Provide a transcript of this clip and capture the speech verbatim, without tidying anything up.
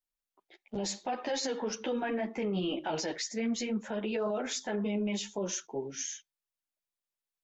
Les potes acostumen a tenir els extrems inferiors també més foscos.